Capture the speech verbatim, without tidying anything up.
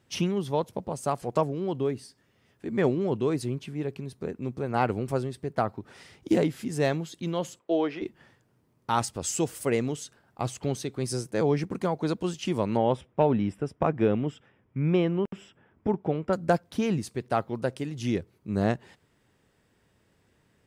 tinha os votos para passar, faltava um ou dois. Falei, meu, um ou dois, a gente vira aqui no plenário, vamos fazer um espetáculo. E aí fizemos, e nós hoje, aspas, sofremos as consequências até hoje, porque é uma coisa positiva. Nós, paulistas, pagamos menos por conta daquele espetáculo, daquele dia, né?